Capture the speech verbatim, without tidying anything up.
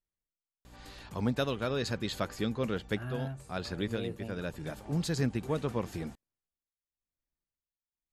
Ha aumentado el grado de satisfacción con respecto ah, al servicio de limpieza de la ciudad, un sesenta y cuatro por ciento.